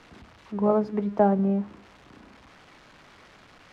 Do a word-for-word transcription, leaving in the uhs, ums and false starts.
голос британии